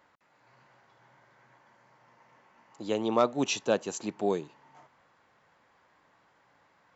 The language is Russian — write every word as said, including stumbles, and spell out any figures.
я не могу читать я слепой